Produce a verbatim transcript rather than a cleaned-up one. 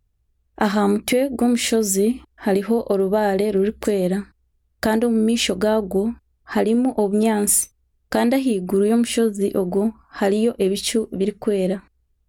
Aha mutwe gw'omushozi hariho orubaare rurikwera kandi omu maisho gagwo harimu obunyaatsi kandi ahaiguru y'omushozi ogwo hariyo ebicu birikwera.